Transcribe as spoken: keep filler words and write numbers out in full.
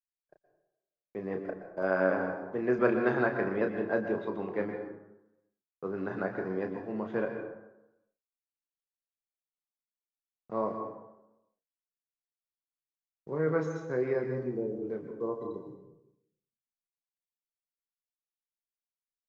بنبقى بالنسبة لإن إحنا أكاديميات بنأدّي قصادهم جامد، قصاد إن إحنا أكاديميات وهُم فِرَق. آه. وبس هي دي ال ال البطولات اللي